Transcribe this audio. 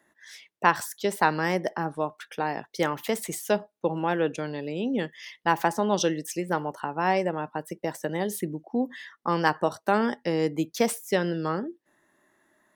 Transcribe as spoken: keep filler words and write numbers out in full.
parce que ça m'aide à voir plus clair. Puis en fait, c'est ça pour moi le journaling. La façon dont je l'utilise dans mon travail, dans ma pratique personnelle, c'est beaucoup en apportant euh, des questionnements